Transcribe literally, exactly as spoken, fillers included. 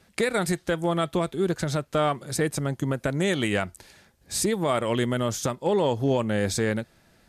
Kerran sitten vuonna tuhatyhdeksänsataaseitsemänkymmentäneljä Sivar oli menossa olohuoneeseen